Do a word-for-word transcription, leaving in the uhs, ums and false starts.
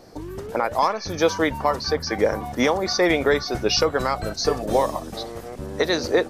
And I'd honestly just read part six again. The only saving grace is the Sugar Mountain and Civil War arcs. It is it